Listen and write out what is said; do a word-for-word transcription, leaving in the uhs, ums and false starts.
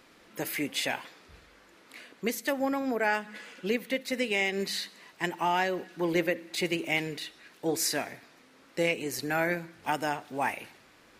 the future. Mister Woonungmurra lived it to the end, and I will live it to the end also. There is no other way.